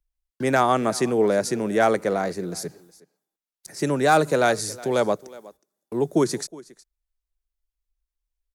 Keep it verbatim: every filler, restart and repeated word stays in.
minä annan sinulle ja sinun jälkeläisillesi. Sinun jälkeläisesi tulevat lukuisiksi